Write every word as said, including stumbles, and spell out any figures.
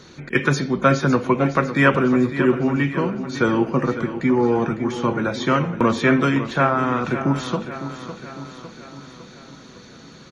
Esta circunstancia no fue compartida por el Ministerio Público, se dedujo el respectivo recurso de apelación. Conociendo dicho recurso,